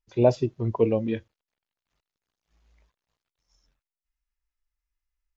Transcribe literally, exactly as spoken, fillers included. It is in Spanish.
clásico en Colombia.